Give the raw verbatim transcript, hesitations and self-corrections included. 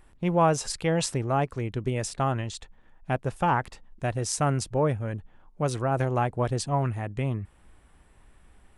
he was scarcely likely to be astonished at the fact that his son's boyhood was rather like what his own had been.